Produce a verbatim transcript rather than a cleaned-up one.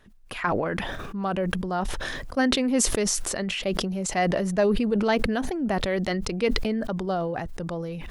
"Coward," muttered Bluff, clenching his fists and shaking his head as though he would like nothing better than to get in a blow at the bully.